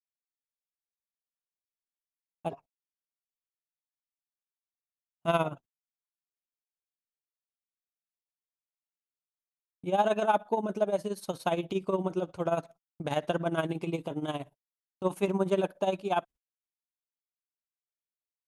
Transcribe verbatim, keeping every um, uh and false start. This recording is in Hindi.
हाँ यार, अगर आपको मतलब ऐसे सोसाइटी को मतलब थोड़ा बेहतर बनाने के लिए करना है, तो फिर मुझे लगता है कि आप